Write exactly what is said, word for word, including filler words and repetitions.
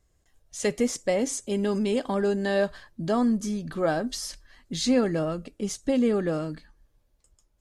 Cette espèce est nommée en l'honneur d'Andy Grubbs, géologue et spéléologue.